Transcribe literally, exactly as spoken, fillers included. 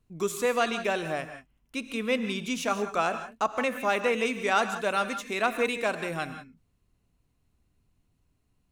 ਗੁੱਸੇ ਵਾਲੀ ਗੱਲ ਹੈ ਕਿ ਕਿਵੇਂ ਨਿੱਜੀ ਸ਼ਾਹੂਕਾਰ ਆਪਣੇ ਫਾਇਦੇ ਲਈ ਵਿਆਜ ਦਰਾਂ ਵਿੱਚ ਹੇਰਾਫੇਰੀ ਕਰਦੇ ਹਨ।